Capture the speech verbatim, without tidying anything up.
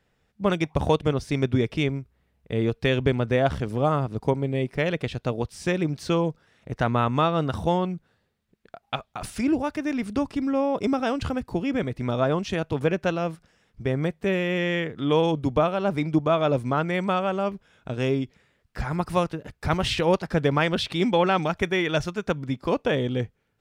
בוא נגיד פחות בנושאים מדויקים, יותר במדעי החברה וכל מיני כאלה, כשאתה רוצה למצוא את המאמר הנכון, אפילו רק כדי לבדוק אם לא, אם הרעיון שלך מקורי באמת, אם הרעיון שאת עובדת עליו באמת אה, לא דובר עליו, ואם דובר עליו, מה נאמר עליו? הרי כמה כבר, כמה שעות אקדמיים משקיעים בעולם רק כדי לעשות את הבדיקות האלה.